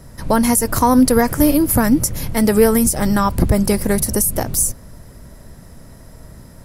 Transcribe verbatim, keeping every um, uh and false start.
One has a column directly in front, and the railings are not perpendicular to the steps.